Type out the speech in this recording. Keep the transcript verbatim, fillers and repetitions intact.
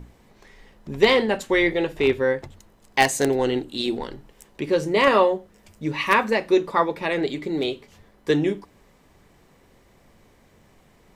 then that's where you're going to favor S N one and E one. Because now you have that good carbocation that you can make. The new